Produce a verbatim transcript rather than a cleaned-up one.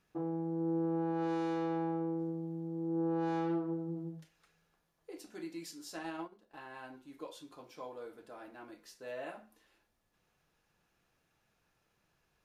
It's a pretty decent sound, and you've got some control over dynamics there.